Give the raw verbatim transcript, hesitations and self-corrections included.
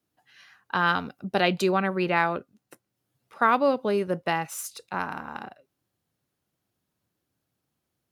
Um, but I do want to read out probably the best uh,